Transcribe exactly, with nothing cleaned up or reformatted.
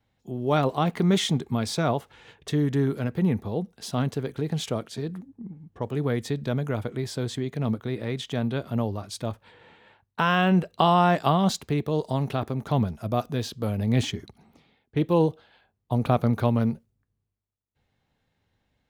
Well, I commissioned myself to do an opinion poll, scientifically constructed, properly weighted, demographically, socioeconomically, age, gender, and all that stuff. And I asked people on Clapham Common about this burning issue. People on Clapham Common